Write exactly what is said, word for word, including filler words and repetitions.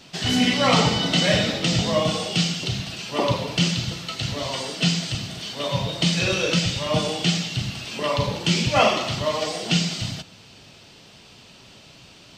Keep rolling. Ready? Roll, roll, roll, roll. Good. Roll, roll. Keep rolling. Roll.